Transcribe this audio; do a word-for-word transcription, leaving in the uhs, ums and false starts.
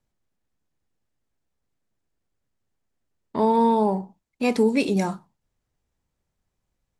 Ồ, nghe thú vị nhở.